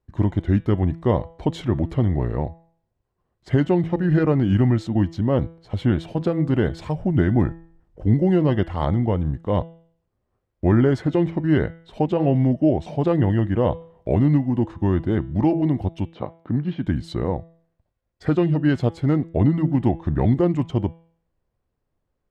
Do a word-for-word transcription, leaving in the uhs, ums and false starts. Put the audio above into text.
그렇게 돼 있다 보니까 터치를 못하는 거예요. 세정협의회라는 이름을 쓰고 있지만 사실 서장들의 사후 뇌물 공공연하게 다 아는 거 아닙니까? 원래 세정협의회 서장 업무고 서장 영역이라 어느 누구도 그거에 대해 물어보는 것조차 금기시돼 있어요. 세정협의회 자체는 어느 누구도 그 명단조차도